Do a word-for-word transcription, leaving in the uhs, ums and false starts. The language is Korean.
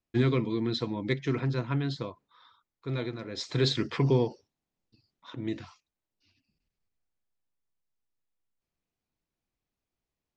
저녁을 먹으면서 뭐 맥주를 한잔 하면서 그날 그날의 스트레스를 풀고 합니다.